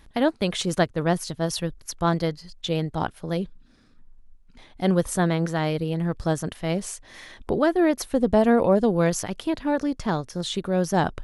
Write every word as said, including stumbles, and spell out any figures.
"I don't think she's like the rest of us," responded Jane thoughtfully, and with some anxiety in her pleasant face. "But whether it's for the better or the worse, I can't hardly tell till she grows up.